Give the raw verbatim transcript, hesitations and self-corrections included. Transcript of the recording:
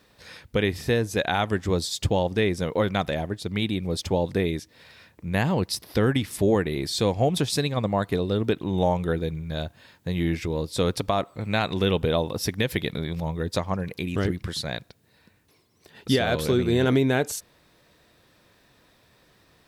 But it says the average was twelve days, or not the average, the median was twelve days. Now it's thirty-four days. So homes are sitting on the market a little bit longer than uh, than usual. So it's about, not a little bit, significantly longer. It's one hundred eighty-three percent. Right. Yeah, so, absolutely. I mean, and I mean, that's